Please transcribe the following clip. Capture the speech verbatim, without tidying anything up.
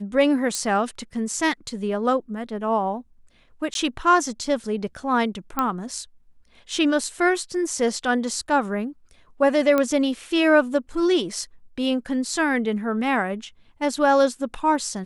bring herself to consent to the elopement at all, which she positively declined to promise, she must first insist on discovering whether there was any fear of the police being concerned in her marriage, as well as the parson.